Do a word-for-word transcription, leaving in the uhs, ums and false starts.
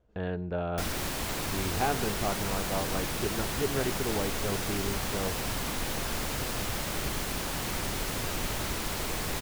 and uh, we have been talking a lot about like getting up, getting ready for the whitetail season. So